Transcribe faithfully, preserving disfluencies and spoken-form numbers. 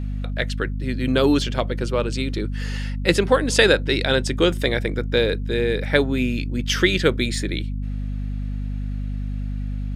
expert who knows her topic as well as you do. It's important to say that the, and it's a good thing, I think, that the the how we we treat obesity